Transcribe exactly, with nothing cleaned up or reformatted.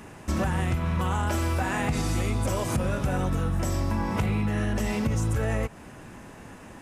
Klein maar fijn, klinkt toch geweldig. één en één is twee.